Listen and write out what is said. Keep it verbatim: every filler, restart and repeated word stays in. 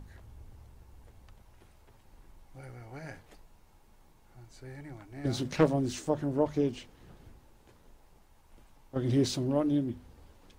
Where, where, where? Can't see anyone now. There's some cover on this fucking rock edge. I can hear someone right near me.